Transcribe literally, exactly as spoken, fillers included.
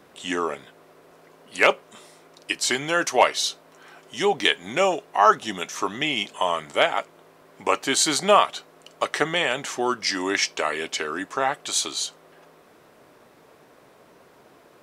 urine. Yep, it's in there twice. You'll get no argument from me on that. But this is not a command for Jewish dietary practices.